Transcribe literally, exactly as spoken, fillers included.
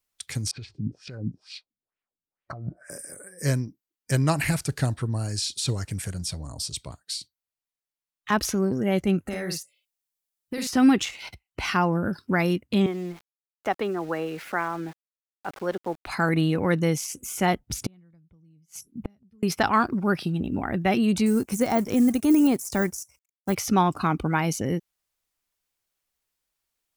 consistent sense, uh, and and not have to compromise so I can fit in someone else's box. Absolutely. I think there's there's so much power, right, in stepping away from a political party or this set standard of beliefs that, beliefs that aren't working anymore, that you do, because in the beginning it starts like small compromises.